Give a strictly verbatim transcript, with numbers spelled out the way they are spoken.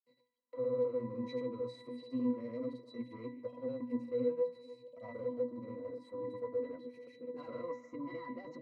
Uh, initially it was fifteen grams of safety, the whole container, uh, the whole container has three to four grams of sugar. Oh, snap, that's